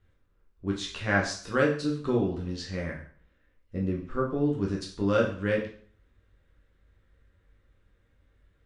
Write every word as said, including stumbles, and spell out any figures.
which cast threads of gold in his hair, and empurpled with its blood red